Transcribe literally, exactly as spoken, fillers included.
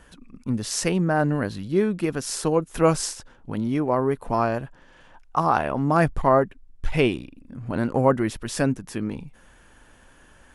In the same manner as you give a sword thrust when you are required, I, on my part, pay when an order is presented to me.